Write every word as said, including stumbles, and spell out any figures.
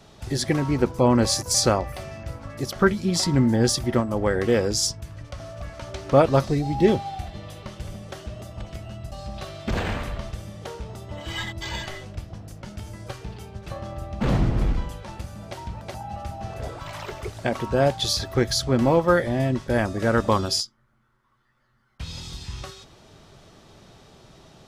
is going to be the bonus itself. It's pretty easy to miss if you don't know where it is, but luckily we do. After that, just a quick swim over, and bam, we got our bonus.